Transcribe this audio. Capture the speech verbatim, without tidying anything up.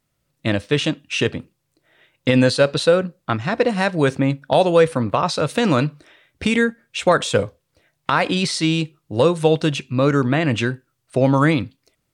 and efficient shipping. In this episode, I'm happy to have with me, all the way from Vasa, Finland, Peter Schwartzow, I E C Low Voltage Motor Manager for Marine.